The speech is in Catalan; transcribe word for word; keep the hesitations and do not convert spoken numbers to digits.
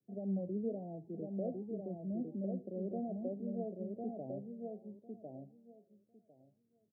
Van morir durant el tiroteig i dos més mentre eren atesos als hospitals.